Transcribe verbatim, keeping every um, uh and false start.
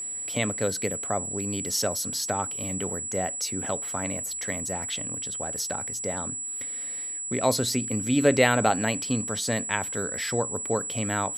Cameco's going to probably need to sell some stock and or debt to help finance the transaction, which is why the stock is down. We also see Enviva down about nineteen percent after a short report came out